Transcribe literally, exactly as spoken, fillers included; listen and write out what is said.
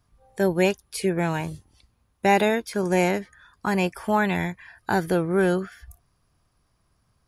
the wick to ruin. Better to live on a corner of the roof